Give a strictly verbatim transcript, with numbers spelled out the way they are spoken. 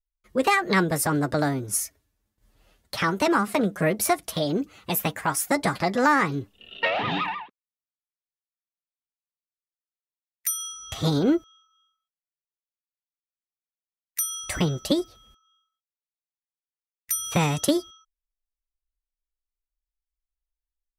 without numbers on the balloons. Count them off in groups of ten as they cross the dotted line. ten, twenty, thirty,